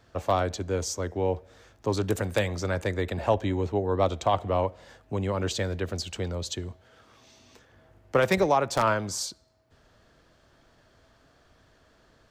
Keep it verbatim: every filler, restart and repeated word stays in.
to this, like, well, those are different things, and I think they can help you with what we're about to talk about when you understand the difference between those two. But I think a lot of times